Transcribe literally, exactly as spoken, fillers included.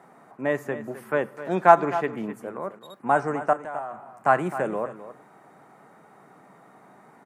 mese, bufet, în cadrul ședințelor, majoritatea tarifelor